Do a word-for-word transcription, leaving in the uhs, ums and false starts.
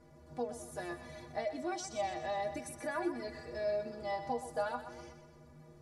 w Polsce. I właśnie tych skrajnych postaw